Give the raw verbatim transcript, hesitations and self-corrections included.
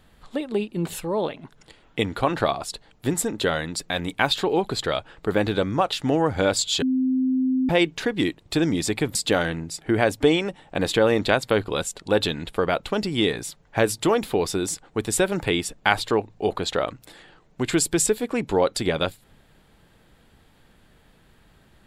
completely enthralling. In contrast, Vincent Jones and the Astral Orchestra presented a much more rehearsed show, paid tribute to the music of Jones, who has been an Australian jazz vocalist legend for about twenty years, has joined forces with the seven-piece Astral Orchestra, which was specifically brought together